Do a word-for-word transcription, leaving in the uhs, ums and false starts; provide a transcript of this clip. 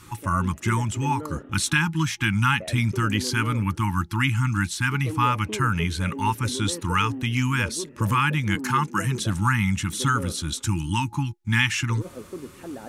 firm of Jones Walker, established in nineteen thirty-seven with over three hundred seventy-five attorneys and offices throughout the U S, providing a comprehensive range of services to a local, national,